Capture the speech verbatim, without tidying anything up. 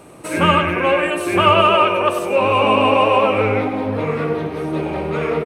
Sacro il sacro suol